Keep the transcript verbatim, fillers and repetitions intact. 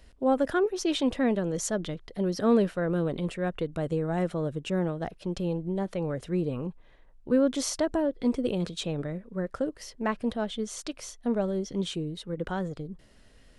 While the conversation turned on this subject and was only for a moment interrupted by the arrival of a journal that contained nothing worth reading, we will just step out into the antechamber where cloaks, macintoshes, sticks, umbrellas, and shoes were deposited.